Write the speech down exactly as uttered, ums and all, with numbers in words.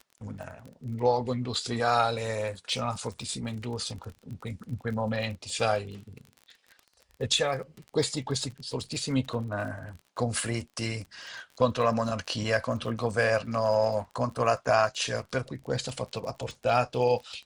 un, un luogo industriale, c'era una fortissima industria in, que- in que- in quei momenti, sai, e c'era questi, questi fortissimi con- eh, conflitti contro la monarchia, contro il governo, contro la Thatcher, per cui questo ha fatto- ha portato